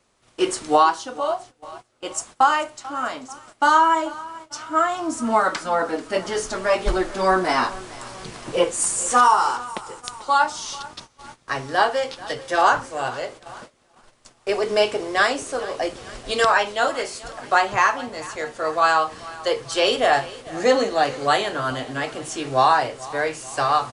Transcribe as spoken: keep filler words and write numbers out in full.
It's washable. It's five times, five times more absorbent than just a regular doormat. It's soft, it's plush. I love it. The dogs love it. It would make a nice little, like, you know, I noticed by having this here for a while that Jada really liked laying on it, and I can see why. It's very soft.